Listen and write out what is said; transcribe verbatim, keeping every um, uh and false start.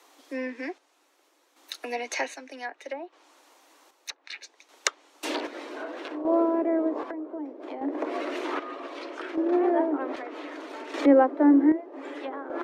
Mm-hmm. I'm gonna test something out today. Water was sprinkling. Yeah. Yeah. My left arm hurts. Your left arm hurts? Yeah.